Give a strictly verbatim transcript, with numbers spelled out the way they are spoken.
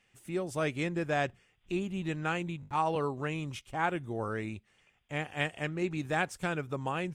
feels like into that eighty to ninety dollars range category, and, and maybe that's kind of the mindset